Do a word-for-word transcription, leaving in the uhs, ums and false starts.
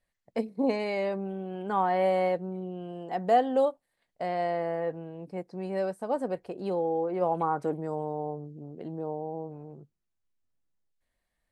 Ehm, no, è, mm, è bello ehm, che tu mi chiedi questa cosa perché io, io ho amato il mio, il mio